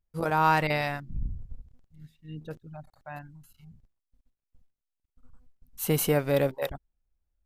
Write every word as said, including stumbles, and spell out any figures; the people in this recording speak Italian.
Particolare, una sceneggiatura stupenda, sì. Sì, sì, è vero, è vero.